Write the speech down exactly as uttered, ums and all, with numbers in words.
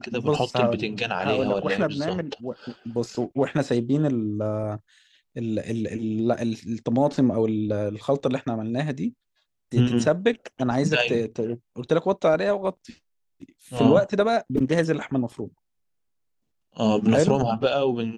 كده بص، بنحط هقول البتنجان عليها هقول لك ولا ايه واحنا بنعمل بالظبط؟ و- بص، واحنا سايبين ال ال ال ال ال- الطماطم او ال- الخلطه اللي احنا عملناها دي امم. تتسبك. انا عايزك ت... ايوه. ت... قلت لك وطي عليها وغطي. في اه. الوقت ده بقى بنجهز اللحمه المفرومه. اه حلو. بنفرمها بقى